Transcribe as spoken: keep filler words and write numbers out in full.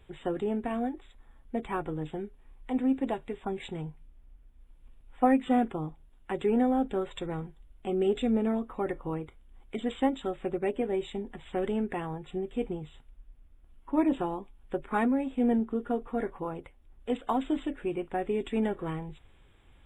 sodium balance, metabolism, and reproductive functioning. For example, adrenal aldosterone, a major mineral corticoid, is essential for the regulation of sodium balance in the kidneys. Cortisol, the primary human glucocorticoid, is also secreted by the adrenal glands